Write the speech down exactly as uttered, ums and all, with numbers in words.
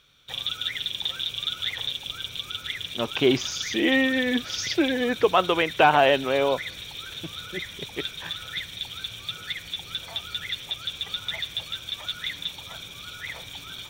Ok, sí, sí, tomando ventaja de nuevo.